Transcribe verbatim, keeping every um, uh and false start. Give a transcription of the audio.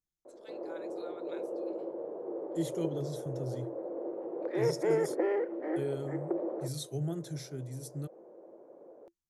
Das bringt gar nichts, oder was meinst du? Ich glaube, das ist Fantasie. Das ist dieses, ähm, dieses Romantische, dieses